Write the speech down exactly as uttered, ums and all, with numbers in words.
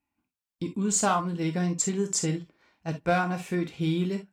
I udsagnet ligger en tillid til, at børn er født hele